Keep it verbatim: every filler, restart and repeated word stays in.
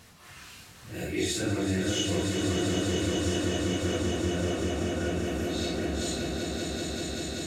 D'aquesta manera es pot